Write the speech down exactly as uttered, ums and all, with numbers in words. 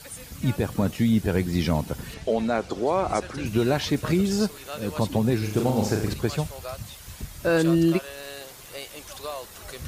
hyper pointue, hyper exigeante. On a droit à plus de lâcher prise euh, quand on est justement dans cette expression. euh,